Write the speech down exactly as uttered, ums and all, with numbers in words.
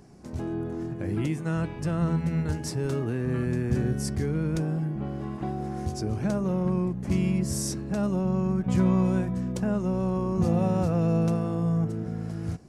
He's not done until it's good. So hello peace, hello joy, hello love.